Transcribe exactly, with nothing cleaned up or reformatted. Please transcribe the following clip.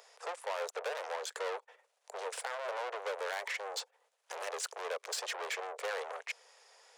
So far as the Venomours go, we have found the motive of their actions, and that has cleared up the situation very much.